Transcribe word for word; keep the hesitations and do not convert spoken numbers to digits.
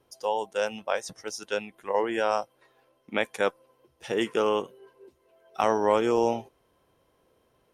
install then Vice President Gloria Macapagal-Arroyo